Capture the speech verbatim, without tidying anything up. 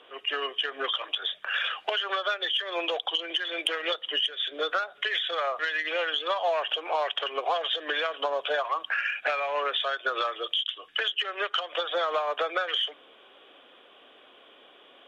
gömrük amcası. O cümleden iki bin on dokuzuncu yılın devlet bütçesinde de bir sıra vergiler yüzünden artım artırılıb. Harcı milyar manata yakın əlavə vesayet nəzərdə tutulub. Biz gömrük komitəsinə əlaqədə nə rüsum